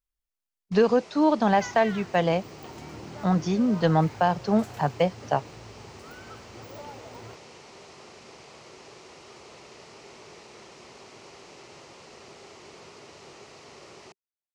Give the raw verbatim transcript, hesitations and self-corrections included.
De retour dans la salle du palais, Ondine demande pardon à Bertha.